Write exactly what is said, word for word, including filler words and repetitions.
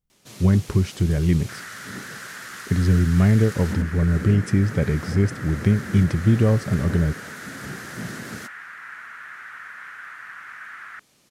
when pushed to their limits. It is a reminder of the vulnerabilities that exist within individuals and organizations.